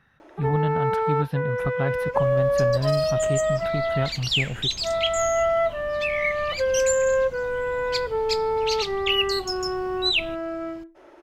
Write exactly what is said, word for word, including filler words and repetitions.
Ionenantriebe sind im Vergleich zu konventionellen Raketentriebwerken sehr effektiv.